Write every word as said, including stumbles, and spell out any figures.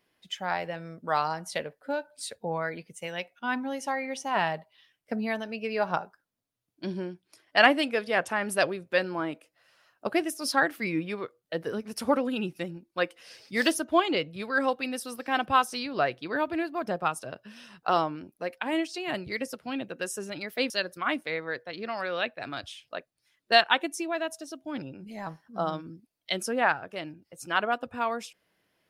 to try them raw instead of cooked. Or you could say like, oh, I'm really sorry you're sad. Come here and let me give you a hug. Mm-hmm. And I think of, yeah, times that we've been like, okay, this was hard for you. You were like the tortellini thing. Like, you're disappointed. You were hoping this was the kind of pasta you like. You were hoping it was bow tie pasta. Um, like, I understand you're disappointed that this isn't your favorite, that it's my favorite, that you don't really like that much. Like, that I could see why that's disappointing. Yeah. Mm-hmm. Um, and so, yeah, again, it's not about the power.